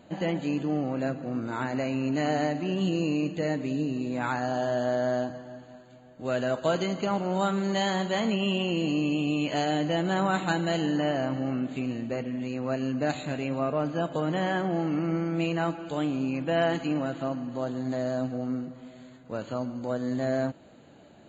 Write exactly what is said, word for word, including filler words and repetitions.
تجدوا لكم علينا به تبيعا ولقد كرمنا بني آدم وحملناهم في البر والبحر ورزقناهم من الطيبات وفضلناهم وفضلناهم